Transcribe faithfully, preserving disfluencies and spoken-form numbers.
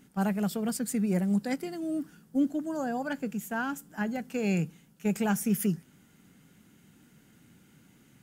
para que las obras se exhibieran. Ustedes tienen un, un cúmulo de obras que quizás haya que, que clasificar.